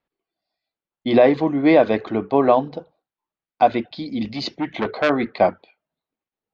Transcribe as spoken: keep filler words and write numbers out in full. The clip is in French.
Il a évolué avec le Boland avec qui il dispute le Currie Cup.